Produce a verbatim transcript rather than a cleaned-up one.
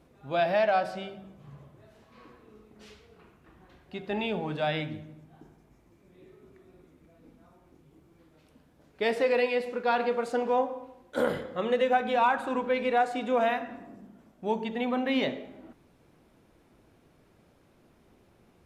वह राशि कितनी हो जाएगी। कैसे करेंगे इस प्रकार के प्रश्न को? हमने देखा कि आठ सौ रुपए की राशि जो है वो कितनी बन रही है,